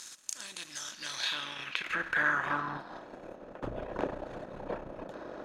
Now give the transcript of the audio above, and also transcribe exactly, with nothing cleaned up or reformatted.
I did not know how to prepare her.